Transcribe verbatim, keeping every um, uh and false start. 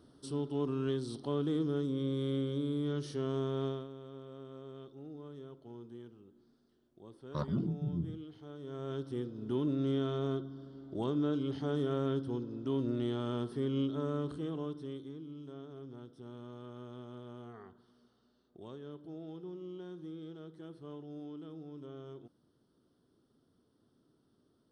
يبسط الرزق لمن يشاء ويقدر وفرحوا بالحياة الدنيا وما الحياة الدنيا في الآخرة إلا متاع ويقول الذين كفروا لولا